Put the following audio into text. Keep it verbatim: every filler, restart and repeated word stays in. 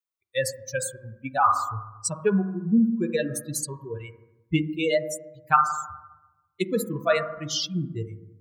è successo con Picasso, sappiamo comunque che è lo stesso autore perché è Picasso, e questo lo fai a prescindere